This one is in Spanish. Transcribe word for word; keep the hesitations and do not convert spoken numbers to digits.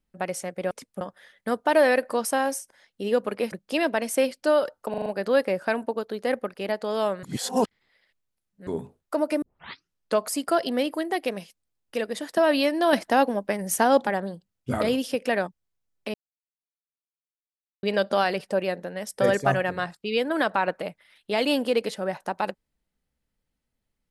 me parece, pero tipo, no paro de ver cosas y digo, ¿por qué? ¿Por qué me parece esto? Como que tuve que dejar un poco Twitter porque era todo mm, como que tóxico y me di cuenta que, me, que lo que yo estaba viendo estaba como pensado para mí. Y ahí Claro, dije, claro, viendo toda la historia, ¿entendés? Todo el exacto. panorama. Estoy viendo una parte y alguien quiere que yo vea esta parte.